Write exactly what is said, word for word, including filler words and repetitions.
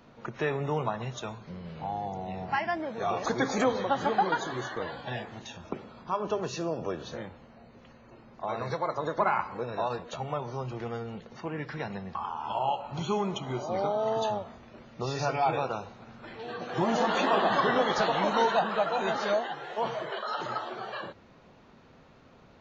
그때 운동을 많이 했죠. 음. 어... 빨간 내복. 야, 그때 구정 막 구정도 치고 있을 거예요. 네, 그렇죠. 한번 조금 시범 보여주세요. 네. 아, 경찰 봐라, 경찰 봐라. 아, 정말 무서운 조교는 소리를 크게 안 냅니다. 아, 무서운 조교였습니까? 그렇죠. 논산 피바다. 논산 피바다. 별명이 참 유머감각 있죠.